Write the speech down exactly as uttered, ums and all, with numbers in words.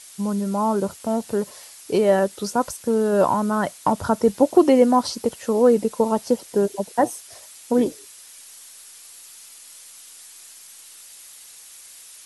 monuments, leurs temples et euh, tout ça, parce que on a emprunté beaucoup d'éléments architecturaux et décoratifs de la Grèce. Oui,